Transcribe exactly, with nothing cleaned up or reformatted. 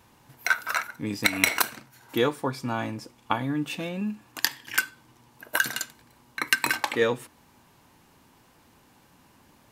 I'm using Gale Force nine's Iron Chain, Gale